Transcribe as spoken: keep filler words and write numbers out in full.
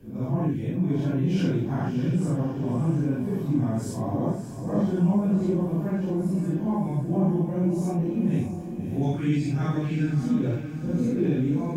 The hurricane, which had initially patches up to one hundred fifty miles per hour, brushed the northern tip of the French Overseas Department of Guadeloupe early Sunday evening, before creating havoc in Antigua, particularly on